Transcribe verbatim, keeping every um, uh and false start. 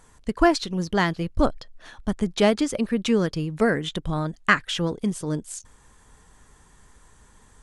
The question was blandly put, but the judge's incredulity verged upon actual insolence.